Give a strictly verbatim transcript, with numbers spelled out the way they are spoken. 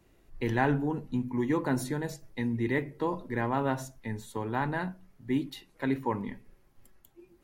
El álbum incluyó canciones en directo grabadas en Solana Beach, California.